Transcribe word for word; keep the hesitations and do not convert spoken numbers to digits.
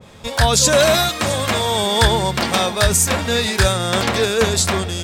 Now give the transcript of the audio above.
Aşık olup hevesin eyrem geçtuni